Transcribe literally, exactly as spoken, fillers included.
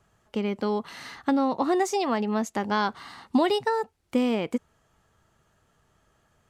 けれど、あのお話にもありましたが、森があってで